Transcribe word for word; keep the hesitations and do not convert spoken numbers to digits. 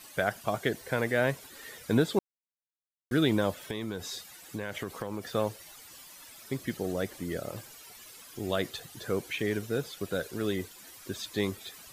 back pocket kind of guy. And this one really now famous natural chrome excel. I think people like the uh, light taupe shade of this with that really distinct